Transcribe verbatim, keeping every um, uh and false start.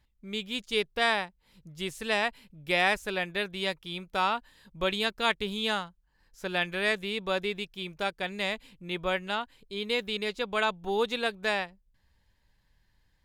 मिगी चेतै ऐ जिसलै गैस सलैंडरै दियां कीमतां बड़ियां घट्ट हियां। सलैंडरै दी बधी दी कीमता कन्नै निब्बड़ना इ'नें दिनें च बड़ा बोझ लगदा ऐ।